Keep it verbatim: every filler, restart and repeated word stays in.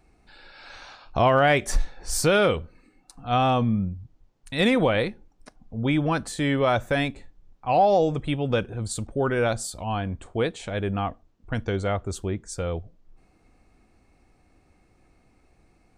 All right. So, um, anyway, we want to uh, thank all the people that have supported us on Twitch. I did not print those out this week, so